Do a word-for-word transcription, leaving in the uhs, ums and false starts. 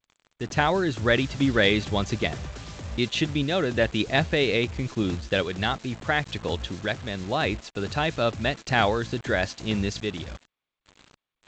The tower is ready to be raised once again. It should be noted that the F A A concludes that it would not be practical to recommend lights for the type of Met Towers addressed in this video.